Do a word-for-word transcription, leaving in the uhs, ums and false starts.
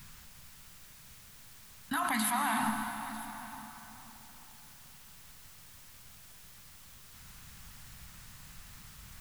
Não, pode falar.